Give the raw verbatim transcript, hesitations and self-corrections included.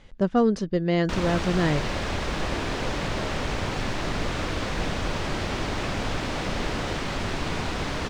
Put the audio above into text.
The phones have been manned throughout the night.